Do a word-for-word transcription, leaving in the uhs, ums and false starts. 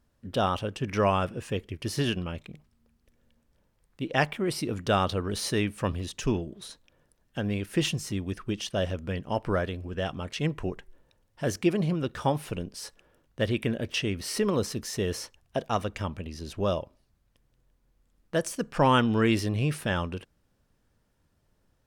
data to drive effective decision-making. The accuracy of data received from his tools and the efficiency with which they have been operating without much input has given him the confidence that he can achieve similar success at other companies as well. That's the prime reason he founded